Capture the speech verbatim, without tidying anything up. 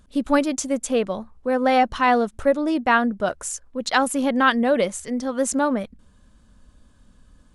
He pointed to the table, where lay a pile of prettily bound books, which Elsie had not noticed until this moment.